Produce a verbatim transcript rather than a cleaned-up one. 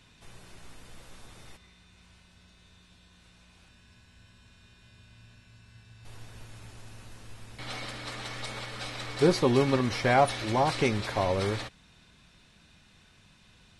This aluminum shaft locking collar